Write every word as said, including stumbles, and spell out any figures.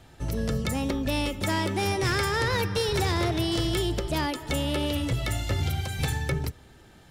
ഇവന്റെ കഥ നാട്ടിലറിയിച്ചാട്ടെ.